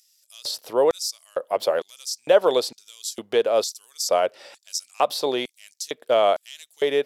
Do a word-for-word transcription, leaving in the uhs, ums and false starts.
us throw it aside. I'm sorry. Let us never listen to those who bid us throw it aside as an obsolete, antiqu- uh, antiquated,